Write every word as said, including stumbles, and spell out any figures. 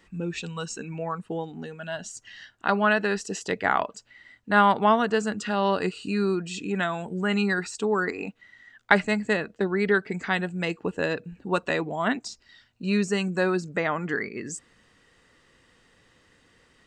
motionless and mournful and luminous. I wanted those to stick out. Now, while it doesn't tell a huge, you know, linear story, I think that the reader can kind of make with it what they want using those boundaries.